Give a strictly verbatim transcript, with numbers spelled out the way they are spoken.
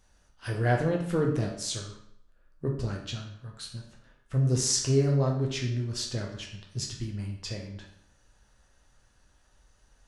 I rather inferred that, sir, replied John Rokesmith, from the scale on which your new establishment is to be maintained.